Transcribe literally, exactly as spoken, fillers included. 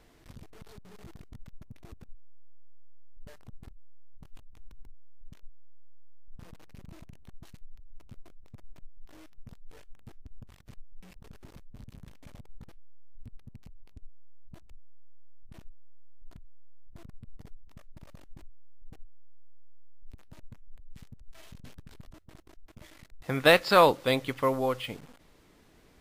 And that's all. Thank you for watching.